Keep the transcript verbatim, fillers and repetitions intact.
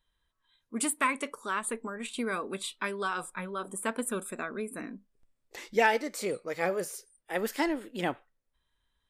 We're just back to classic Murder, She Wrote, which I love. I love this episode for that reason. Yeah, I did too. Like I was, I was kind of, you know,